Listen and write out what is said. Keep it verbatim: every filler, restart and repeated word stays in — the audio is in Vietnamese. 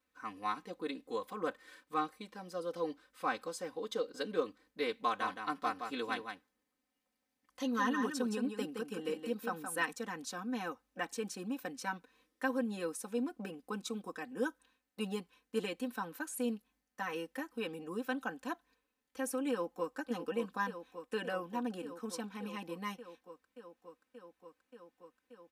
hàng hóa theo quy định của pháp luật và khi tham gia giao thông phải có xe hỗ trợ dẫn đường để bảo đảm an toàn khi lưu hành. Thanh Hóa là một trong những tỉnh có tỷ lệ tiêm phòng dại cho đàn chó mèo đạt trên chín mươi phần trăm, cao hơn nhiều so với mức bình quân chung của cả nước. Tuy nhiên, tỷ lệ tiêm phòng vaccine tại các huyện miền núi vẫn còn thấp. Theo số liệu của các ngành có liên quan, từ đầu năm hai nghìn không trăm hai mươi hai đến nay,